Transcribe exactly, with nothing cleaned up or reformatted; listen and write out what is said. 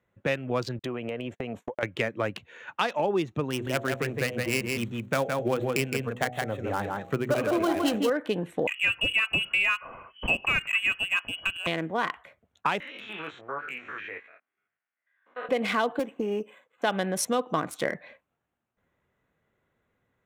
Ben wasn't doing anything for, again. Like I always believed everything, everything Ben did, he, he felt was, was in the protection of the island for the good. But who was he working for? Man in Black. I think he was working for Japheth. Then how could he summon the smoke monster?